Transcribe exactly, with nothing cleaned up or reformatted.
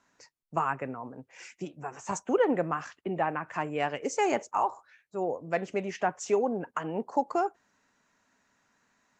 wahrgenommen. Wie, was hast du denn gemacht in deiner Karriere? Ist ja jetzt auch so, wenn ich mir die Stationen angucke,